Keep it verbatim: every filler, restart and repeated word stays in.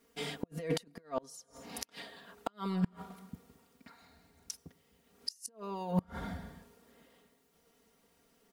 with their two girls. Um, so